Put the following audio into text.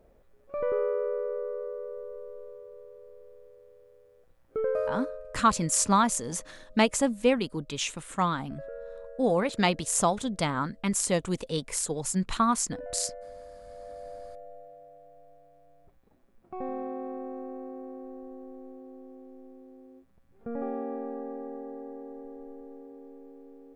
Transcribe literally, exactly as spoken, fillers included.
Cut in slices makes a very good dish for frying, or it may be salted down and served with egg sauce and parsnips.